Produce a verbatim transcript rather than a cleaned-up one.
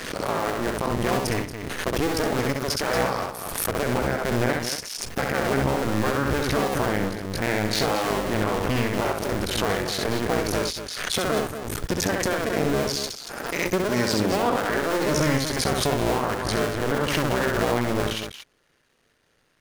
uh, you're feeling guilty. But he was able to get this guy off. But then what happened next? That guy went home and murdered his girlfriend. And so, you know, he left in disgrace. And he plays this sort of detective in this. It really isn't noir. It really isn't a successful noir. You're never sure where you're going in this.